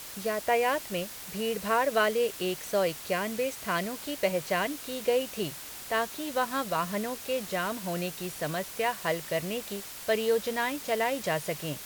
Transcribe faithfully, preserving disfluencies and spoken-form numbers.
यातायात में भीड़भाड़ वाले एक सौ इक्यानवे स्थानों की पहचान की गई थी, ताकि वहाँ वाहनों के जाम होने की समस्या हल करने की परियोजनाएँ चलाई जा सकें।